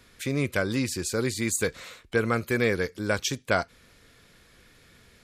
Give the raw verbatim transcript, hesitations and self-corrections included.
Finita, l'ISIS resiste per mantenere la città